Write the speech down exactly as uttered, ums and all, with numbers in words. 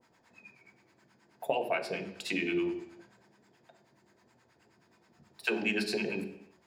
qualifies him to to lead us in, in